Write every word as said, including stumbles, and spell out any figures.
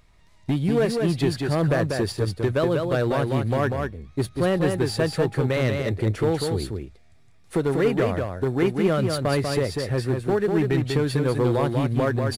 The U S Aegis Combat System, developed by Lockheed Martin, is planned as the central command and control suite. For the radar, the Raytheon Spy six has reportedly been chosen over Lockheed Martin's